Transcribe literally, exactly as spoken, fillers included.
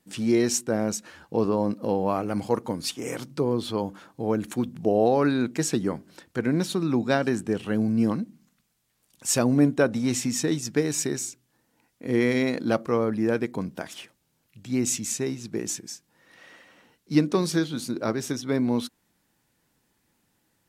fiestas o, don, o a lo mejor conciertos o, o el fútbol, qué sé yo. Pero en esos lugares de reunión se aumenta dieciséis veces eh, la probabilidad de contagio. dieciséis veces. Y entonces pues, a veces vemos